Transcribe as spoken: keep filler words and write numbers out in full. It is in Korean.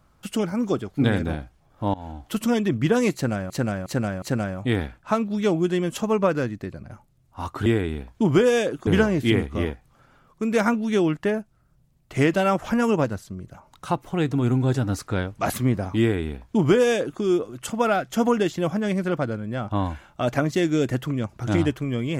초청을 한 거죠. 국내로. 어. 초청했는데 밀항했잖아요. 잖아요. 잖아요. 잖아요. 예. 한국에 오게 되면 처벌받아야 되잖아요. 아, 그래. 예, 예. 왜 그 밀항했습니까? 예, 예. 근데 한국에 올 때 대단한 환영을 받았습니다. 카퍼레이드 뭐 이런 거 하지 않았을까요? 맞습니다. 예, 예. 왜 그 처벌 처벌 대신에 환영 행사를 받았느냐? 어. 아, 당시에 그 대통령 박정희 어. 대통령이